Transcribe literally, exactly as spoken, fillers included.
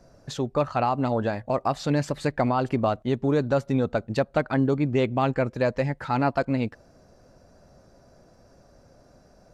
सूखकर खराब ना हो जाए। और अब सुने सबसे कमाल की बात, ये पूरे दस दिनों तक जब तक अंडों की देखभाल करते रहते हैं खाना तक नहीं